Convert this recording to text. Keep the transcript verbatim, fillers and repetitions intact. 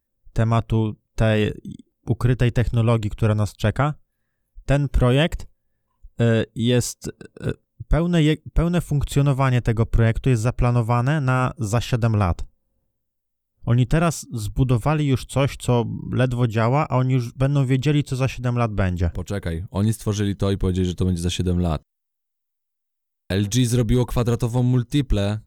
tematu tej ukrytej technologii, która nas czeka, ten projekt jest, pełne, pełne funkcjonowanie tego projektu jest zaplanowane na za siedem lat. Oni teraz zbudowali już coś, co ledwo działa, a oni już będą wiedzieli, co za siedem lat będzie. Poczekaj, oni stworzyli to i powiedzieli, że to będzie za siedem lat. L G zrobiło kwadratową multiplę